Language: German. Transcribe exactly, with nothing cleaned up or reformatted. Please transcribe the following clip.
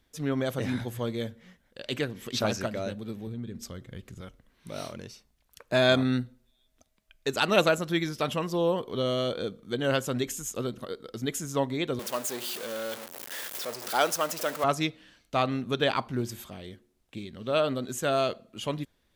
Millionen mehr verdienen ja. pro Folge. Ich, ich weiß gar nicht mehr, wohin mit dem Zeug, ehrlich gesagt. War ja auch nicht. Ähm, ja. Jetzt andererseits natürlich ist es dann schon so, oder äh, wenn ihr halt dann nächstes, also, also nächste Saison geht, also zwanzig, äh, zwanzig dreiundzwanzig dann quasi, dann wird er ablösefrei gehen, oder? Und dann ist ja schon die